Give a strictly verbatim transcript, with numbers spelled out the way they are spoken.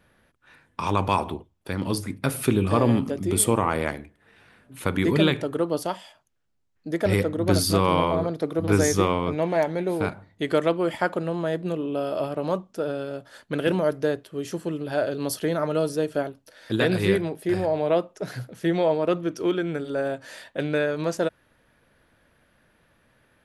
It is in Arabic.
على بعضه، فاهم قصدي؟ قفل آه، الهرم ده دي بسرعة يعني. دي فبيقول كانت لك تجربة صح. دي هي كانت تجربة، انا سمعت ان هم عملوا بالظبط تجربة زي دي، ان بالظبط. هم ف يعملوا يجربوا يحاكوا ان هم يبنوا الاهرامات آه، من غير معدات، ويشوفوا اله- المصريين عملوها ازاي فعلا. لا لان في هي م- في مؤامرات في مؤامرات بتقول ان ال... ان مثلا